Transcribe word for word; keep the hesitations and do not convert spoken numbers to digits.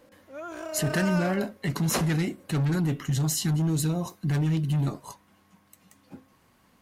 Cet animal est considéré comme l'un des plus anciens dinosaures d'Amérique du Nord.